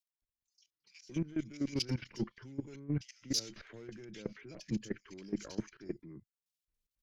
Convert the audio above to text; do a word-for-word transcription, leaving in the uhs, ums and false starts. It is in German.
Inselbögen sind Strukturen, die als Folge der Plattentektonik auftreten.